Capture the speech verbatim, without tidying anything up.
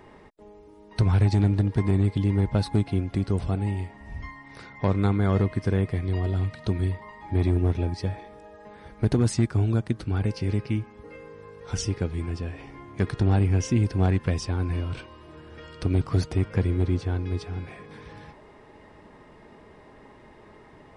तुम्हारे जन्मदिन पे देने के लिए मेरे पास कोई कीमती तोहफा नहीं है, और ना मैं औरों की तरह कहने वाला हूं कि तुम्हें मेरी उम्र लग जाए। मैं तो बस ये कहूंगा कि तुम्हारे चेहरे की हंसी कभी न जाए, क्योंकि तुम्हारी हंसी ही तुम्हारी पहचान है, और तुम्हें खुश देख कर ही मेरी जान में जान है।